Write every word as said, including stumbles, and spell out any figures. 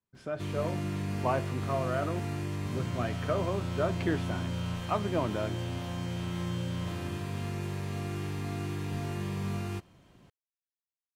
Success Show, live from Colorado, with my co-host Doug Kirstein. How's it going, Doug?